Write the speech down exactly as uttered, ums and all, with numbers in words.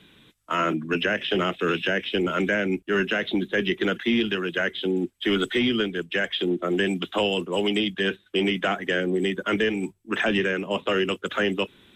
and rejection after rejection, and then your rejection, they said you can appeal the rejection. She was appealing the objections and then was told, oh, we need this, we need that again, we need, and then would tell you then, oh, sorry, look, the time's up.